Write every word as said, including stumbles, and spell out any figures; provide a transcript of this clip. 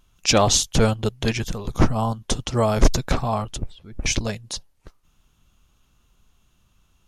Just turn the digital crown to drive the car to switch lanes.